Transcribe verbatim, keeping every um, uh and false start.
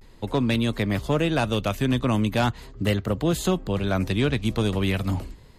convenio que mejore la dotación económica del propuesto por el anterior equipo de gobierno.